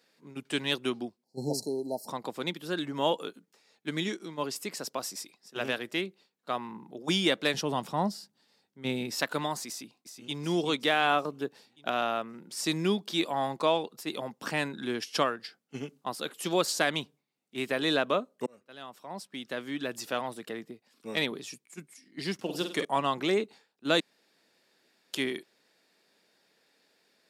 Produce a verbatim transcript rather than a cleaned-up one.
nous tenir debout. Parce que la francophonie, puis tout ça, l'humour, euh, le milieu humoristique, ça se passe ici. C'est la mmh. vérité. Comme, oui, il y a plein de choses en France, mais ça commence ici. Ils nous regardent. Euh, c'est nous qui, ont encore, tu sais, on prend le charge. Mmh. En, tu vois, Samy, il est allé là-bas, ouais. il est allé en France, puis il a vu la différence de qualité. Ouais. Anyway, juste pour dire qu'en anglais, là, que